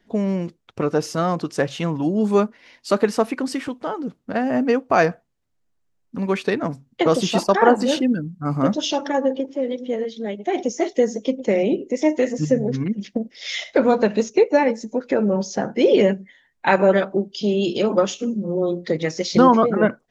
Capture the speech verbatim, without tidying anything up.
com proteção, tudo certinho, luva. Só que eles só ficam se chutando. É, é meio paia. Não gostei, não. Eu Eu tô assisti só pra chocada. assistir mesmo. Eu Aham. tô chocada que tem Olimpíadas de Nike. Tem, tenho certeza que tem. Tenho certeza que você não. Uhum. Eu vou até pesquisar isso porque eu não sabia. Agora, o que eu gosto muito de assistir no Não, não, não, cinema.